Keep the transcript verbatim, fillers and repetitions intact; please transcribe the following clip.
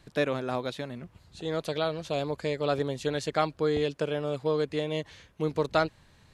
certeros en las ocasiones, ¿no? Sí, no, está claro, ¿no? Sabemos que con las dimensiones de ese campo y el terreno de juego que tiene, muy importante.